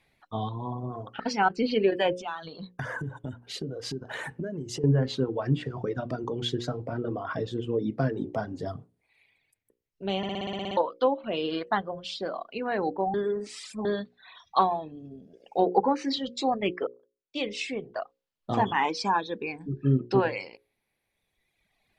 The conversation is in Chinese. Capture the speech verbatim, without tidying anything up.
哦，他想要继续留在家里。是的，是的。那你现在是完全回到办公室上班了吗？还是说一半一半这样？没有，都回办公室了，因为我公司，嗯，我我公司是做那个电讯的，在马啊，来西亚这边，嗯嗯嗯，对，